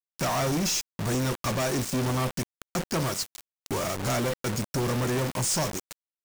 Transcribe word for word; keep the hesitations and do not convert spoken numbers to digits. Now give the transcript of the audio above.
تعايش بين القبائل في مناطق التماسك. وقالت الدكتورة مريم الصادق